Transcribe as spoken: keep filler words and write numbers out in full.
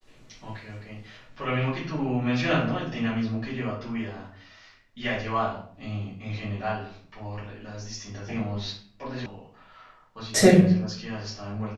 Ok, ok. Por lo mismo que tú mencionas, ¿no? El dinamismo que lleva tu vida y ha llevado eh, en general por las distintas, digamos, por decirlo, o situaciones Sí. en las que has estado envuelto.